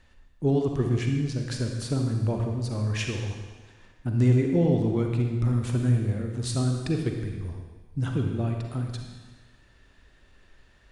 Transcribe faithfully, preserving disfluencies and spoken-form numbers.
All the provisions except some in bottles are ashore, and nearly all the working paraphernalia of the scientific people. No light item.